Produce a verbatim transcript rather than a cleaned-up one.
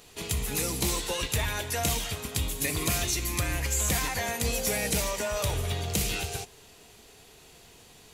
누구보다도 내 마지막 사랑이 되도록